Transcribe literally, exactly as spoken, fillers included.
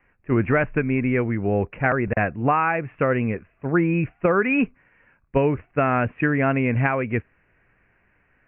To address the media, we will carry that live starting at three thirty. Both uh, Sirianni and Howie get